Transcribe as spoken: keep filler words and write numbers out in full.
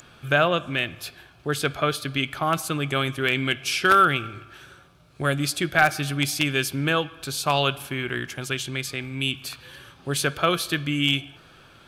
development. We're supposed to be constantly going through a maturing, where in these two passages we see this milk to solid food, or your translation may say meat. We're supposed to be